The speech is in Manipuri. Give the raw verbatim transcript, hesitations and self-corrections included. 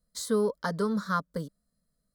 ꯁꯨ ꯑꯗꯨꯝ ꯍꯥꯞꯄ